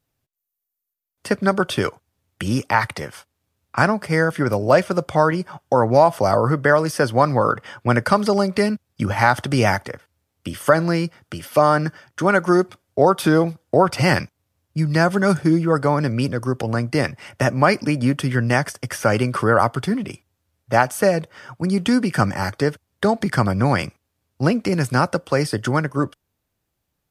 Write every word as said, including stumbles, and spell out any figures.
Tip number two, be active. I don't care if you're the life of the party or a wallflower who barely says one word. When it comes to LinkedIn, you have to be active. Be friendly, be fun, join a group or two or ten. You never know who you are going to meet in a group on LinkedIn that might lead you to your next exciting career opportunity. That said, when you do become active, don't become annoying. LinkedIn is not the place to join a group